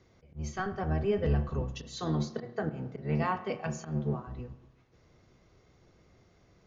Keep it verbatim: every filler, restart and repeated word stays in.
di Santa Maria della Croce sono strettamente legate al santuario.